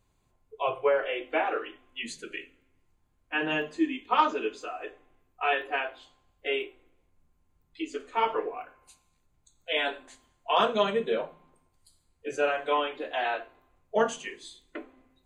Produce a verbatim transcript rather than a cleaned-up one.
of where a battery used to be. And then to the positive side, I attached a piece of copper wire. And all I'm going to do is that I'm going to add orange juice